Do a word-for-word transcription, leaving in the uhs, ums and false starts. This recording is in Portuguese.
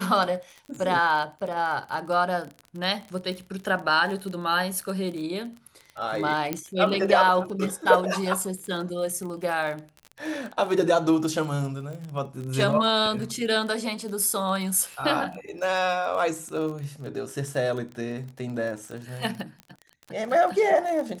hora pra, pra agora, né? Vou ter que ir pro trabalho e tudo mais, correria. Aí, Mas foi a vida de legal adulto. começar o dia acessando esse lugar. A vida de adulto chamando, né? Vou te dizer uma Chamando, coisa. tirando a gente dos sonhos. Ai, não, mas, ui, meu Deus, ser C L T tem dessas, né? É, mas é o que é, né? A gente